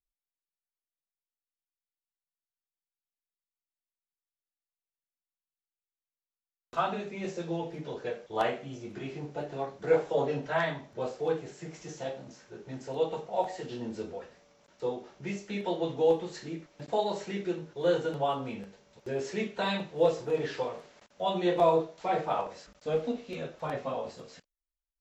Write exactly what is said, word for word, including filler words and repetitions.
one hundred years ago, people had light, easy breathing pattern. Breath holding time was forty to sixty seconds. That means a lot of oxygen in the body. So these people would go to sleep and fall asleep in less than one minute. The sleep time was very short, only about five hours. So I put here five hours of sleep.